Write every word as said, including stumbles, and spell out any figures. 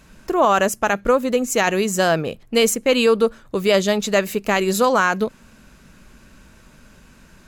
quatro horas para providenciar o exame. Nesse período, o viajante deve ficar isolado